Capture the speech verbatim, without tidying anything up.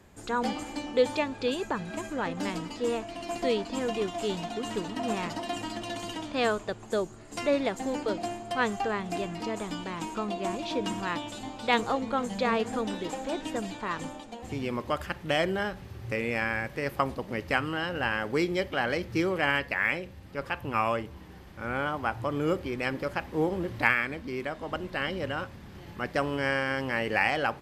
trong được trang trí bằng các loại màn che tùy theo điều kiện của chủ nhà. Theo tập tục, đây là khu vực hoàn toàn dành cho đàn bà con gái sinh hoạt, đàn ông con trai không được phép xâm phạm. Khi mà có khách đến á, thì cái phong tục người Chăm á, là quý nhất là lấy chiếu ra trải cho khách ngồi, à, và có nước gì đem cho khách uống, nước trà, nước gì đó, có bánh trái gì đó. Mà trong ngày lễ Lộc